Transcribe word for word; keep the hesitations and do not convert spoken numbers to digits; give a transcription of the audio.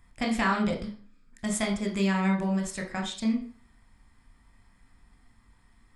"Confounded," assented the Honourable Mister Crushton.